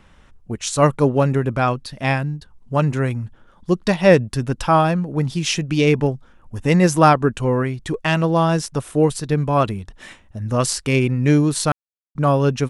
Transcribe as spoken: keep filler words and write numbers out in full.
which Sarka wondered about and, wondering, looked ahead to the time when he should be able, within his laboratory, to analyze the force it embodied, and thus gain new scientific knowledge of